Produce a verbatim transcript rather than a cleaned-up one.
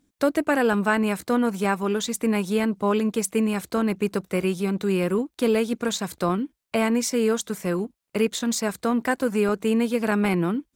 τότε παραλαμβάνει αυτόν ο διάβολος εις την Αγίαν Πόλην και στείνει αυτόν επί το πτερίγιον του ιερού και λέγει προς αυτόν: «Εάν είσαι Υιός του Θεού, ρίψον σε αυτόν κάτω, διότι είναι γεγραμμένον,